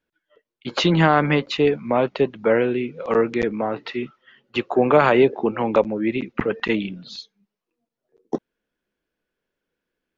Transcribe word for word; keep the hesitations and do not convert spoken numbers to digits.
ikinyampeke malted barley orge malt gikungahaye ku ntungamubiri proteins